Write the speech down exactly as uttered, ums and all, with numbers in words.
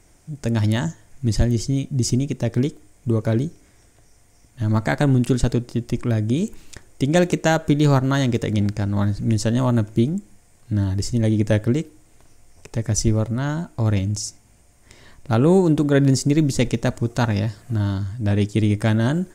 tengahnya. Misalnya di sini di sini kita klik dua kali. Nah, maka akan muncul satu titik lagi. Tinggal kita pilih warna yang kita inginkan. Warna, misalnya warna pink. Nah, di sini lagi kita klik. Kita kasih warna orange. Lalu untuk gradient sendiri bisa kita putar ya. Nah, dari kiri ke kanan